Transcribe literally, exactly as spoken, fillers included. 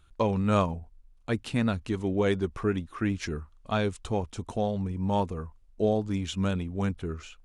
Oh no, I cannot give away the pretty creature I have taught to call me mother all these many winters.